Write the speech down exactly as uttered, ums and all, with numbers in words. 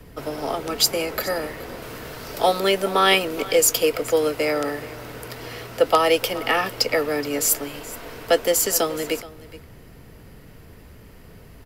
level on which they occur. Only the mind is capable of error. The body can act erroneously, but this is only because